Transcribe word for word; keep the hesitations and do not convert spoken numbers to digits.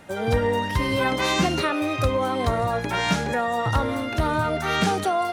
งูเขียวมันทำตัวงอกรออำพรางเจ้าจง